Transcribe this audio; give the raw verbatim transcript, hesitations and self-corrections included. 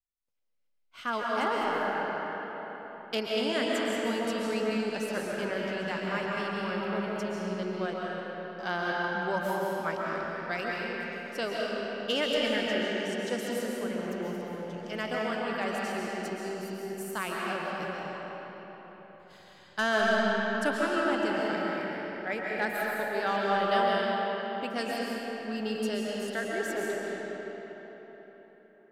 However, an ant is going to bring you a certain energy that might be more important to you than what a wolf might bring, right? So ant energy is just as important as wolf energy, and I don't want you guys to, to lose sight of that. Um, so how do you identify, right? That's what we all want to know, because we need to start researching.